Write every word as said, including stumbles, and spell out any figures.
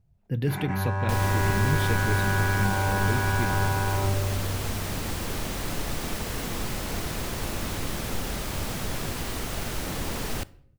The district supplies to the new settlers in Wakefield.